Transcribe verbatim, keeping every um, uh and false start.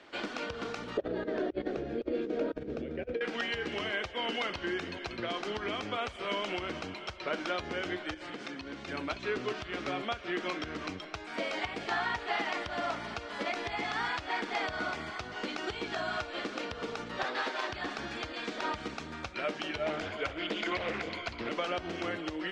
Pas de l'affaire avec des soucis, mais si on marche gauche, on va marcher quand même. C'est l'assaut, c'est l'assaut, c'est Théo, c'est Théo, plus frido, plus frido, dans la bien sous les champs. La villa, la riche, le balade pour moi, nous.